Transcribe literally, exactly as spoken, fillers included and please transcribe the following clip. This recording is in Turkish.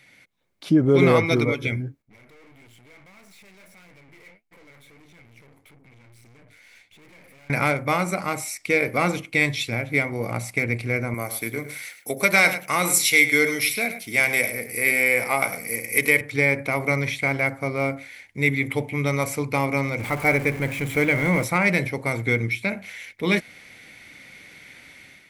Ki böyle Onu anladım yapıyorlar hocam. yani. Ya doğru diyorsun. Ya bazı şeyler sahiden bir ek olarak söyleyeceğim. Çok tutmayacağım sizde. Şeyde yani a- bazı asker, bazı gençler yani bu askerdekilerden bahsediyorum. O kadar az şey görmüşler ki yani e, e, a- e, edeple, davranışla alakalı ne bileyim toplumda nasıl davranılır hakaret etmek için söylemiyorum ama sahiden çok az görmüşler. Dolayısıyla